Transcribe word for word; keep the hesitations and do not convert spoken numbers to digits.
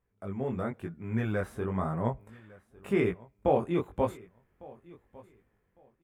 al mondo, anche nell'essere umano, che po- io posso